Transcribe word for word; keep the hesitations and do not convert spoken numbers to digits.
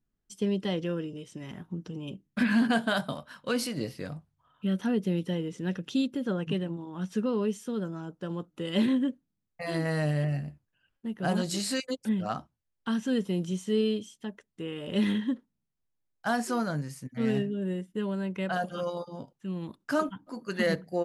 してみたい料理ですね。本当に。美味しいですよ。いや、食べてみたいです。なんか聞いてただけでも、あ、すごい美味しそうだなって思って。ええ、なんかあの、自前、炊ですはい。か？あ、そうですね。自炊したくて。あ、そうなんですそうです、ね。そうです。でもなんかやっぱ、いあの、つも、韓あ、国はい。でこ